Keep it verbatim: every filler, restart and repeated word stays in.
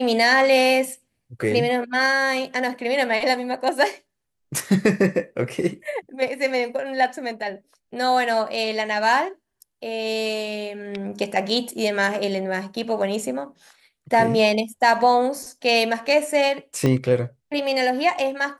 Criminales, Ok. Criminal Minds. Ah, no, Criminal Minds es la misma cosa. Ok. Me- se me dio un lapso mental. No, bueno, eh, la Naval, eh, que está Kit y demás, el demás equipo, buenísimo. Ok. También está Bones, que más que ser Sí, claro. criminología, es más